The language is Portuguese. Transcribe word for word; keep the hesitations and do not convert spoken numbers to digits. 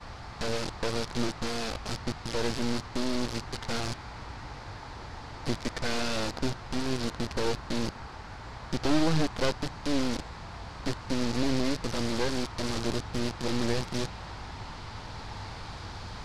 ela começou a precisar de emoções e ficar, e ficar confusa, cansada assim. Então ela retrata esse, esse momento da mulher, esse amadurecimento da mulher, né?